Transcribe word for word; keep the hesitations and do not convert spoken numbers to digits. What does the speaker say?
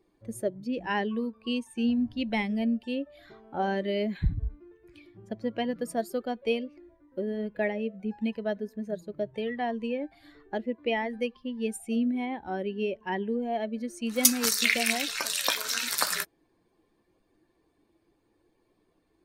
तो सब्ज़ी आलू की, सीम की, बैंगन की। और सबसे पहले तो सरसों का तेल, कढ़ाई धीपने के बाद उसमें सरसों का तेल डाल दिए। और फिर प्याज देखिए, ये सीम है और ये आलू है। अभी जो सीज़न है इसी का है।